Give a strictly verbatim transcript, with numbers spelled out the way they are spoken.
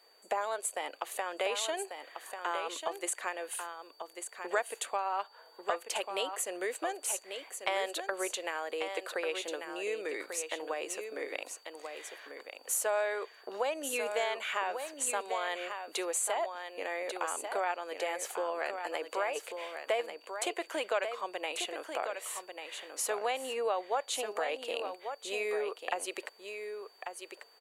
balance then of foundation, then of, foundation um, of this kind of um, of this kind repertoire, of, repertoire of techniques and movements, techniques and, and movements, originality, and the creation of new moves and ways of moving. And ways of moving. So when you so then have someone then have do a set, you know, um, set, go out on the dance know, floor um, and, and, they break, and they've they break, typically got a combination of both. Got a combination of so both. when you are watching so breaking, you, are watching you breaking, as you, bec- you as you bec-